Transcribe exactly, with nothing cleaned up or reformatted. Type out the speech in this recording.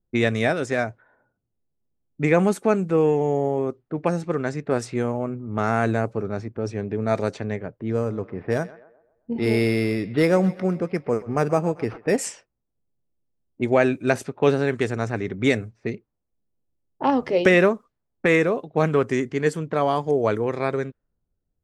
cotidianidad, o sea, digamos cuando tú pasas por una situación mala, por una situación de una racha negativa o lo que sea, Ujú. eh, llega un punto que por más bajo que estés, igual las cosas empiezan a salir bien, ¿sí? Ah, ok. Pero, pero cuando ti- tienes un trabajo o algo raro